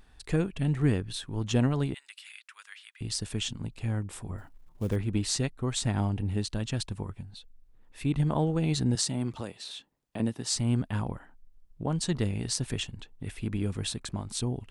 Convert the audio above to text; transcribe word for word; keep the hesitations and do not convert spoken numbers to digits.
Coat and ribs will generally indicate whether he be sufficiently cared for, whether he be sick or sound in his digestive organs. Feed him always in the same place, and at the same hour. Once a day is sufficient if he be over six months old.